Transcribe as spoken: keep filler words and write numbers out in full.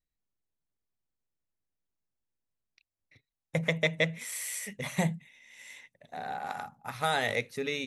आ, हाँ एक्चुअली